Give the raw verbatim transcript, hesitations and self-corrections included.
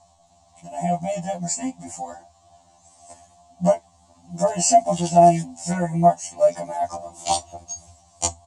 Should I have made that mistake before? But very simple design, very much like a Makaluv.